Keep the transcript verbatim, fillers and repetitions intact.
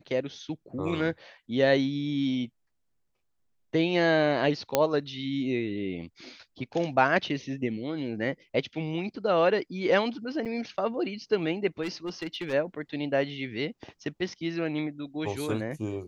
que era o Sukuna, ah. e aí tem a, a escola de que combate esses demônios, né? É, tipo, muito da hora, e é um dos meus animes favoritos também. Depois, se você tiver a oportunidade de ver, você pesquisa o anime do Gojo, né?